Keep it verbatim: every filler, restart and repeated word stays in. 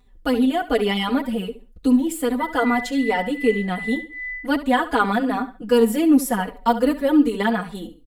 पहिल्या पर्यायामध्ये तुम्ही सर्व कामाची यादी केली नाही व त्या कामांना गरजेनुसार अग्रक्रम दिला नाही.